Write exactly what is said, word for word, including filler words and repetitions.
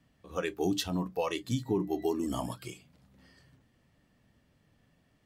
ঘরে পৌঁছানোর পরে কি করব বলুন আমাকে।